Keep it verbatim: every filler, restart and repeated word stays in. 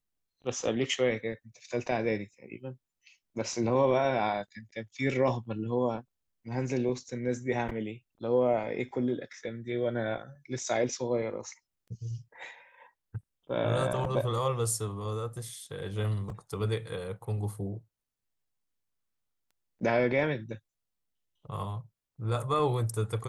بس قبليك شوية كده كنت في تالتة إعدادي تقريبا. بس اللي هو بقى كان كان فيه الرهبة، اللي هو أنا هنزل وسط الناس دي هعمل إيه، اللي هو إيه كل الأجسام دي وأنا لسه عيل صغير أصلا. ف بدأت برضه في الأول، بس ما بدأتش جيم، كنت بادئ آه، كونج فو. ده جامد ده. اه. لا بقى، وانت انت